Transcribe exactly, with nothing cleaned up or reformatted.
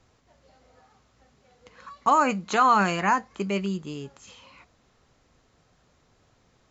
ой джой рад тебя видеть